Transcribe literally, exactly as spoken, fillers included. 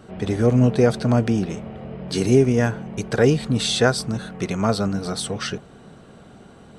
перевернутые автомобили, деревья и троих несчастных, перемазанных засохшей